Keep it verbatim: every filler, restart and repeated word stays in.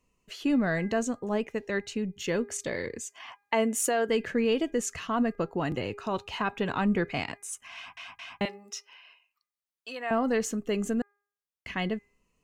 humor and doesn't like that they're two jokesters. And so they created this comic book one day called Captain Underpants. And, you know, there's some things in the kind of